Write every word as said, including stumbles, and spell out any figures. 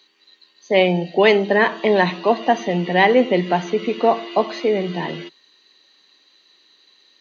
Se encuentra en las costas centrales del Pacífico occidental.